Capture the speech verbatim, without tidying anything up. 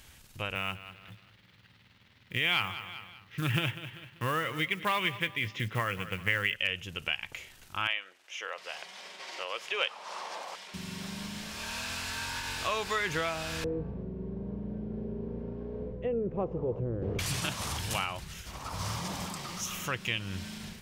But, uh, yeah. We're, we can probably fit these two cars at the very edge of the back. I am sure of that. So let's do it. Overdrive. Impossible turn. Wow. It's freaking